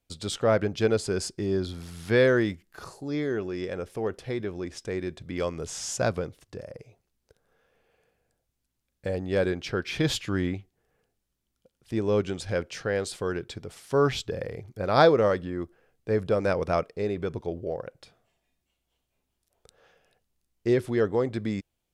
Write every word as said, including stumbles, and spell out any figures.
described in Genesis is very clearly and authoritatively stated to be on the seventh day. And yet in church history, theologians have transferred it to the first day. And I would argue they've done that without any biblical warrant. If we are going to be